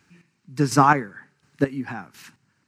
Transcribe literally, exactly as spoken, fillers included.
desire that you have.